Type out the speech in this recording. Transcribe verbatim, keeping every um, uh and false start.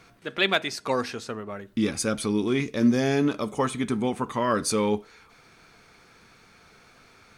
The playmat is gorgeous, everybody. Yes, absolutely. And then, of course, you get to vote for cards. So